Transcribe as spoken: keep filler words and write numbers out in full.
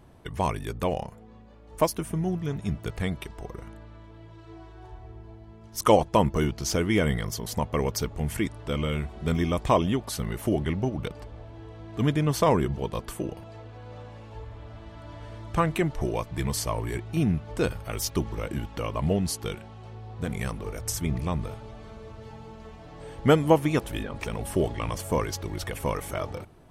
varje dag, fast du förmodligen inte tänker på det. Skatan på uteserveringen som snappar åt sig pommes frites eller den lilla talgoxen vid fågelbordet. De är dinosaurier båda två. Tanken på att dinosaurier inte är stora utdöda monster, den är ändå rätt svindlande. Men vad vet vi egentligen om fåglarnas förhistoriska förfäder?